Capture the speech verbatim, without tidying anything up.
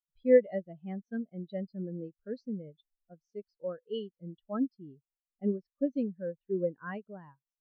appeared as a handsome and gentlemanly personage of six or eight and twenty, and was quizzing her through an eyeglass.